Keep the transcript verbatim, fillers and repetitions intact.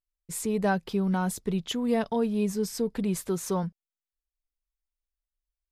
Beseda, ki v nas pričuje o Jezusu Kristusu.